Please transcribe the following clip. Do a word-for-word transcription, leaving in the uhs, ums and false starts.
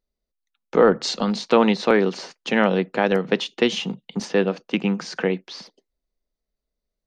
Birds on stony soils generally gather vegetation instead of digging scrapes.